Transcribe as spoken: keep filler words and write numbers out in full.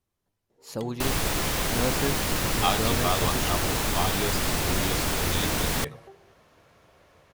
soldiers, nurses, ha equipado a cabo varias injurias con el extranjero.